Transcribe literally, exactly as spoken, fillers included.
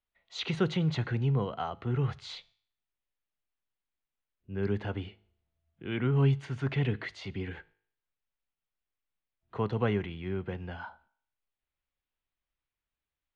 色素沈着にもアプローチ。塗るたび潤い続ける唇。言葉より雄弁な